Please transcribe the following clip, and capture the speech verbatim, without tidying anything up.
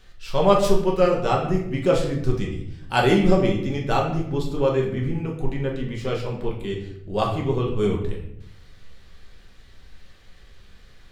সমাজ সভ্যতার দ্বান্দ্বিক বিকাশ ঋদ্ধ তিনি, আর এইভাবেই তিনি দ্বান্দ্বিক বস্তুবাদের বিভিন্ন খুঁটিনাটি বিষয় সম্পর্কে ওয়াকিবহল হয়ে ওঠেন।